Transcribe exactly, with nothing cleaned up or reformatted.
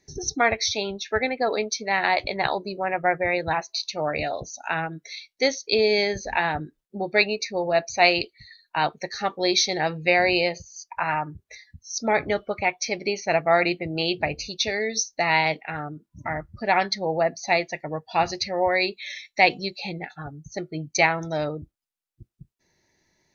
The Smart Exchange, we're going to go into that, and that will be one of our very last tutorials. Um, this is, um, will bring you to a website uh, with a compilation of various um, Smart Notebook activities that have already been made by teachers that um, are put onto a website. It's like a repository that you can um, simply download.